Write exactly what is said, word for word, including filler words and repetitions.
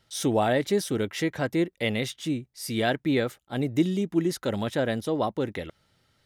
सुवाळ्याचे सुरक्षे खातीर NSG, CRPF आनी दिल्ली पुलीस कर्मचाऱ्यांचो वापर केलो.